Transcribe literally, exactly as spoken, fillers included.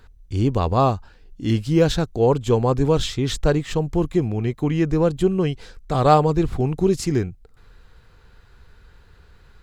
এ বাবা, এগিয়ে আসা কর জমা দেওয়ার শেষ তারিখ সম্পর্কে মনে করিয়ে দেওয়ার জন্যই তাঁরা আমাদের ফোন করেছিলেন।